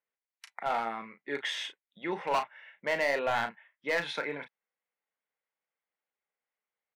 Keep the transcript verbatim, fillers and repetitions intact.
ähm, yksi juhla meneillään. Jeesus on ilmestynyt